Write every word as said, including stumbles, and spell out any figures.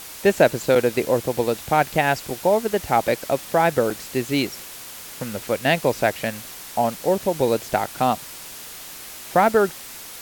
This episode of the OrthoBullets podcast will go over the topic of Freiberg's disease from the foot and ankle section on ortho bullets dot com. Freiberg